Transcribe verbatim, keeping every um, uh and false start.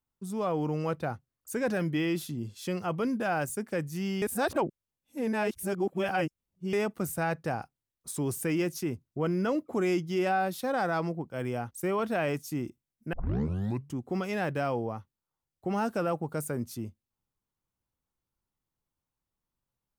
zuwa wurin wata, suka tambaye shi shin abin da suka ji ya sata yana zaga kwai ya fusata sosai ya ce, wannan kurege ya sharara muku ƙarya. Sai wata ya ce, na mutu kuma ina dawowa, kuma haka za ku kasance.